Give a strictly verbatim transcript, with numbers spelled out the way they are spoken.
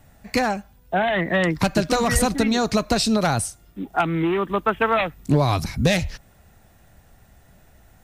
اي اي حتى لتوا خسرت مية وثلاثة عشر راس. مية وثلاثة عشر راس واضح. به